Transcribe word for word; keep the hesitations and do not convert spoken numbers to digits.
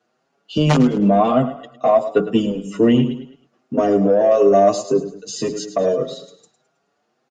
He remarked after being freed, "My war lasted six hours".